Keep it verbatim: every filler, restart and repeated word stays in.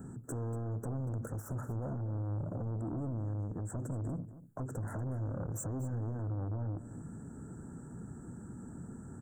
طبعا بترشح لي بقى، أو بيقولوا يعني الفترة دي أكتر حاجة سعيدة هي موضوع